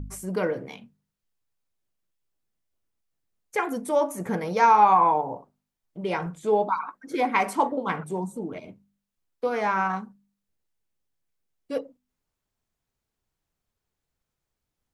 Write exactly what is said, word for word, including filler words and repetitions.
十个人呢、欸，这样子桌子可能要两桌吧，而且还凑不满桌数嘞。对啊，对